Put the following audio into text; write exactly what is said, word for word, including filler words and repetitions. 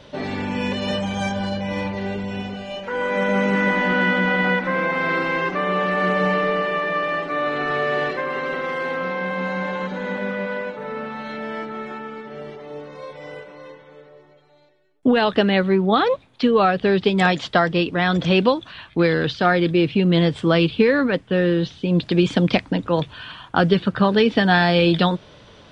Welcome, everyone, to our Thursday night Stargate Roundtable. We're sorry to be a few minutes late here, but there seems to be some technical uh, difficulties, and I don't